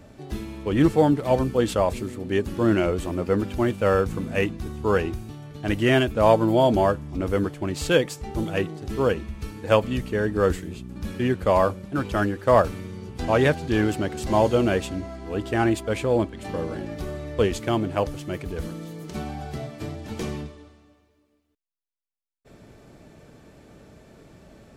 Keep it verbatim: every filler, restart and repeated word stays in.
Well, uniformed Auburn police officers will be at the Brunos on November twenty-third from eight to three, and again at the Auburn Walmart on November twenty-sixth from eight to three to help you carry groceries to your car and return your cart. All you have to do is make a small donation to the Lee County Special Olympics program. Please come and help us make a difference.